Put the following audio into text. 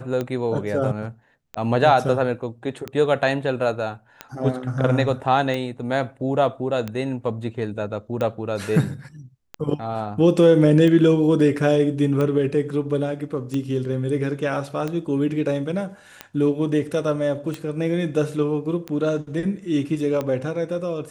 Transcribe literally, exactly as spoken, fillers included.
मतलब कि वो हो गया अच्छा था मैं। अब मज़ा आता अच्छा। था मेरे को कि छुट्टियों का टाइम चल रहा था, हाँ कुछ करने को हाँ। था नहीं, तो मैं पूरा पूरा दिन पबजी खेलता था, पूरा पूरा दिन। वो हाँ। वो तो है, मैंने भी लोगों को देखा है कि दिन भर बैठे ग्रुप बना के पबजी खेल रहे हैं। मेरे घर के आसपास भी कोविड के टाइम पे ना लोगों को देखता था मैं, अब कुछ करने को नहीं, दस लोगों का ग्रुप पूरा दिन एक ही जगह बैठा रहता था और